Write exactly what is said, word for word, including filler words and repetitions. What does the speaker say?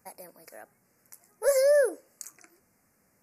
That didn't wake her up. Woohoo!